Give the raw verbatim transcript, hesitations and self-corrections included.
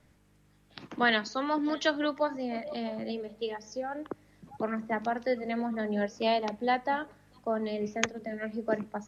Bueno, somos muchos grupos de, eh, de investigación. Por nuestra parte tenemos la Universidad de La Plata con el Centro Tecnológico Aeroespacial